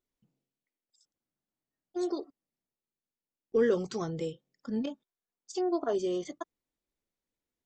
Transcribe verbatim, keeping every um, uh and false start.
친구, 원래 엉뚱한데. 근데 친구가 이제 세탁,